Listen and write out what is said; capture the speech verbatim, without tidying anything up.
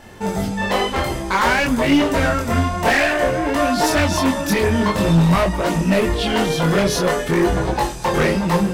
I mean the bare necessity, Mother Nature's recipe, bring